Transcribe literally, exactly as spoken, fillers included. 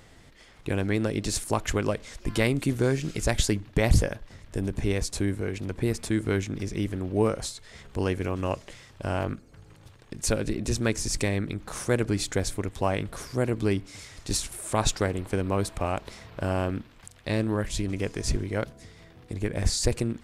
You know what I mean? Like, it just fluctuated. Like, the GameCube version is actually better than the P S two version. The P S two version is even worse, believe it or not. Um, so it just makes this game incredibly stressful to play, incredibly just frustrating for the most part. Um, and we're actually going to get this. Here we go. Going to get our second